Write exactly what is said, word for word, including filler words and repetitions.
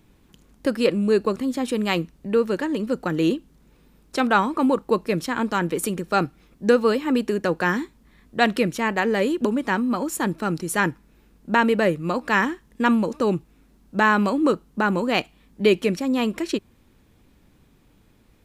thực hiện mười cuộc thanh tra chuyên ngành đối với các lĩnh vực quản lý. Trong đó có một cuộc kiểm tra an toàn vệ sinh thực phẩm đối với hai mươi tư tàu cá. Đoàn kiểm tra đã lấy bốn mươi tám mẫu sản phẩm thủy sản, ba mươi bảy mẫu cá, năm mẫu tôm, ba mẫu mực, ba mẫu ghẹ để kiểm tra nhanh các chỉ